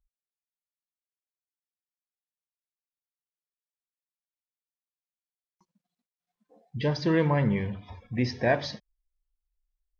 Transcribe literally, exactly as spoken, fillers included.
Just to remind you, these steps